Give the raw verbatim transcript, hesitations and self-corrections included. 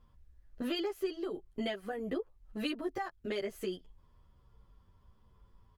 విలసిల్లు నెవ్వఁడు విభుత మెఱసి